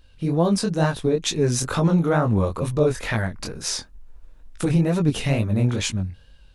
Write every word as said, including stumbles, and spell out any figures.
He wanted that which is the common groundwork of both characters, for he never became an Englishman.